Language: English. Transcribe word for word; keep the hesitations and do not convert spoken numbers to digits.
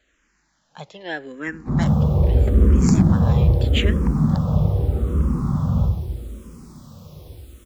I think I will went back and visit my teacher.